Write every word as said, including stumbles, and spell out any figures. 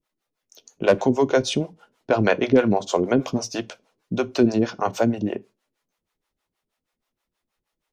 La convocation permet également sur le même principe d'obtenir un familier.